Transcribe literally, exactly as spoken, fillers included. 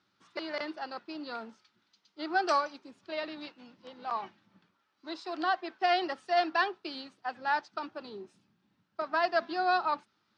feelings, and opinions, even though it is clearly written in law. We should not be paying the same bank fees as large companies. Provide the Bureau of